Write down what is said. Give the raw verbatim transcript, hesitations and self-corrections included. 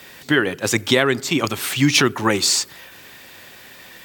Spirit as a guarantee of the future grace.